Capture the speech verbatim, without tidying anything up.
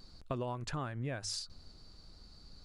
A long time, yes.